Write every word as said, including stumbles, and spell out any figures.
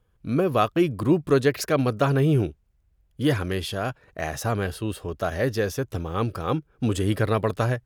میں واقعی group projects کا مداح نہیں ہوں۔ یہ ہمیشہ ایسا محسوس ہوتا ہے جیسے تمام کام مجھے ہی کرنا پڑتا ہے۔